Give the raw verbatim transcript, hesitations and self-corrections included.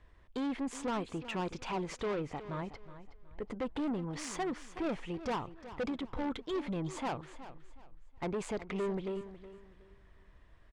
Even Slightly tried to tell us stories that night, but the beginning was so fearfully dull that it appalled even himself, and he said gloomily,